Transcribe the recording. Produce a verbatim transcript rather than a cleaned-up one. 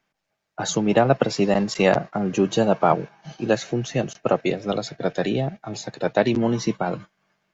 Assumirà la presidència el jutge de pau i les funcions pròpies de la secretaria el secretari municipal.